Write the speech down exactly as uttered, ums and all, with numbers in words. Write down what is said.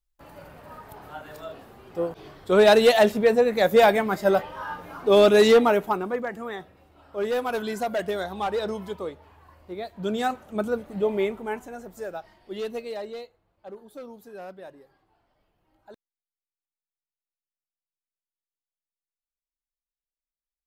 तो तो यार ये एल सी पी एस का कैफ़े आ गया माशाल्लाह। और ये हमारे फाना भाई बैठे हुए हैं और ये हमारे वली साहब बैठे हुए हैं, हमारे अरूब जतोई। ठीक है, दुनिया मतलब जो मेन कमेंट्स है ना सबसे ज़्यादा वो ये थे कि यार ये उस अरूब से ज़्यादा प्यारी है।